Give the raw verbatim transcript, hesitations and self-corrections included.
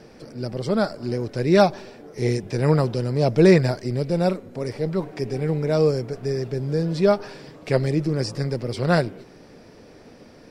La persona le gustaría eh, tener una autonomía plena y no tener, por ejemplo, que tener un grado de, de dependencia que amerite un asistente personal.